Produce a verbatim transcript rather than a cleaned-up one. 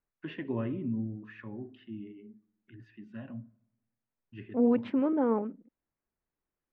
Tu chegou aí no show que eles fizeram de O retorno? último não.